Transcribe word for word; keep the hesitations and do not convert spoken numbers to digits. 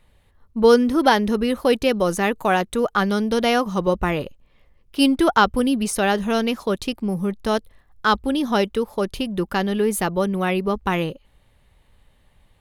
বন্ধু বান্ধৱীৰ সৈতে বজাৰ কৰাটো আনন্দদায়ক হ'ব পাৰে, কিন্তু আপুনি বিচৰা ধৰণে সঠিক মুহূৰ্তত আপুনি হয়তো সঠিক দোকানলৈ যাব নোৱাৰিব পাৰে।